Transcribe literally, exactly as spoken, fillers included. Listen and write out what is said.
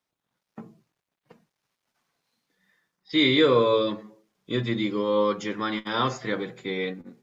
Sì, io, io ti dico Germania e Austria perché